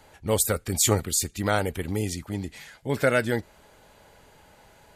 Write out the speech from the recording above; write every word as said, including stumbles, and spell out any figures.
nostra attenzione per settimane, per mesi, quindi oltre a Radio